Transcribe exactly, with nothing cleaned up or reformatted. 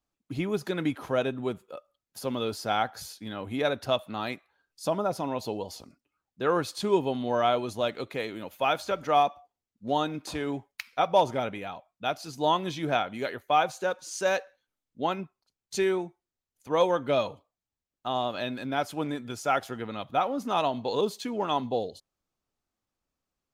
he was going to be credited with some of those sacks. You know, he had a tough night. Some of that's on Russell Wilson. There was two of them where I was like, okay, you know, five-step drop, one, two, that ball's got to be out. That's as long as you have. You got your five steps set, one, two, throw or go. Um, and, and that's when the, the sacks were given up. That one's not on Bowles. Those two weren't on Bowles.